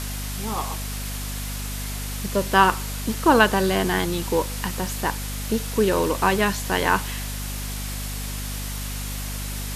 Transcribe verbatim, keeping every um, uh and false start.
Joo. Ja tota, nyt kun ollaan tälleen näin niin kuin tässä pikkujouluajassa ja